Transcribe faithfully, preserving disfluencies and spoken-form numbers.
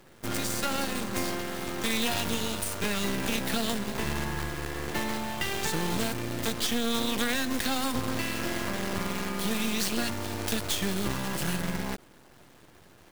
The adults they'll become. So let the children come. Please let the children